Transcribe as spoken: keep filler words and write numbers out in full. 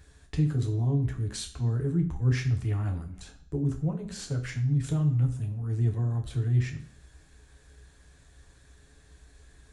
take us along to explore every portion of the island, but with one exception, we found nothing worthy of our observation.